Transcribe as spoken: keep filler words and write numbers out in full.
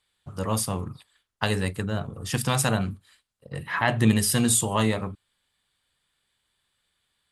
الدراسة وال- حاجة زي كده. شفت مثلا حد من السن الصغير